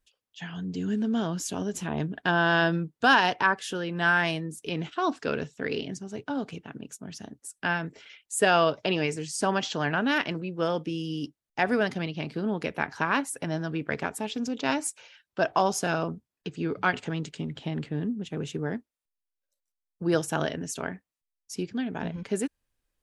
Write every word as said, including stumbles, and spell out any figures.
John doing the most all the time. Um, but actually nines in health go to three. And so I was like, oh, okay, that makes more sense. Um, so anyways, there's so much to learn on that. And we will be, everyone coming to Cancun will get that class, and then there'll be breakout sessions with Jess. But also if you aren't coming to Can- Cancun, which I wish you were, we'll sell it in the store so you can learn about mm-hmm. it. Cause it's